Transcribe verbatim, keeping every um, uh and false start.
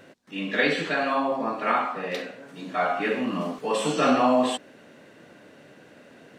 din trei sute nouă contracte din cartierul nou, o sută nouă